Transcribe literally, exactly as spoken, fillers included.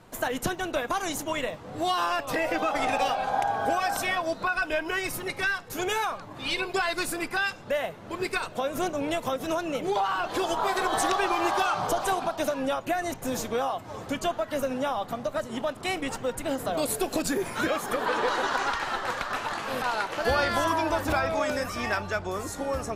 이천 년도에 팔월 이십오일에. 와, 대박이다. 보아 씨의 오빠가 몇 명 있습니까? 두 명. 이름도 알고 있습니까? 네. 뭡니까? 권순, 웅녀, 권순호님. 우와, 그 오빠들은 직업이 뭡니까? 첫째 오빠께서는요 피아니스트시고요, 둘째 오빠께서는요 감독까지 이번 게임 뮤직비디오 찍으셨어요. 너 스토커지? 너 스토커지? 보아의 모든 것을 알고 있는 이 남자분, 소원성